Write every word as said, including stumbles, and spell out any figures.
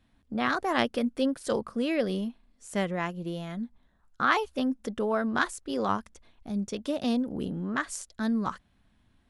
"Now that I can think so clearly," said Raggedy Ann, "I think the door must be locked, and to get in we must unlock."